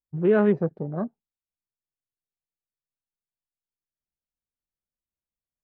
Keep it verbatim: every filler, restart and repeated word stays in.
Vías dices tú, ¿no?